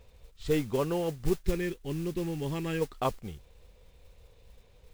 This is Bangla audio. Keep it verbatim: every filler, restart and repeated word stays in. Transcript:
সেই গণ অভ্যুত্থানের অন্যতম মহানায়ক আপনি